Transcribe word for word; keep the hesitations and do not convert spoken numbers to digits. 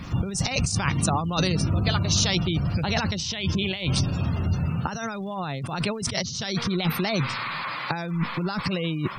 If it was X Factor, I'm like this. I get like a shaky, I get like a shaky leg. I don't know why, but I always get a shaky left leg. Um, well, luckily,